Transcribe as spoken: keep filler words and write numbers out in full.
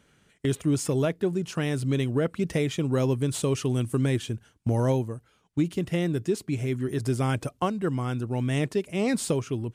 is through selectively transmitting reputation-relevant social information. Moreover, we contend that this behavior is designed to undermine the romantic and social